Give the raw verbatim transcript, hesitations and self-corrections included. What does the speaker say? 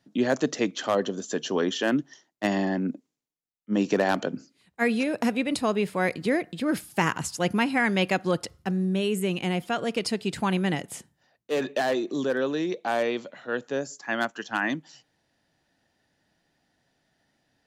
You have to take charge of the situation and make it happen. Are you, have you been told before, you're, you were fast. Like my hair and makeup looked amazing and I felt like it took you twenty minutes. It, I literally, I've heard this time after time.